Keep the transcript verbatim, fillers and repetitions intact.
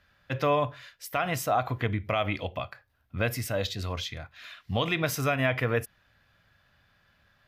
To stane sa ako keby pravý opak. Veci sa ešte zhoršia. Modlíme sa za nejaké veci.